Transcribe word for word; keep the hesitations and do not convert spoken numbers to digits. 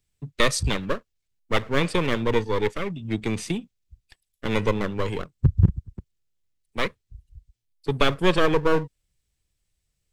test number, but once your number is verified, you can see another number here, right? So that was all about